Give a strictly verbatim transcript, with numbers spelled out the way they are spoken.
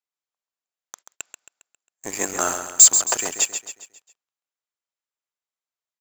вина смотреть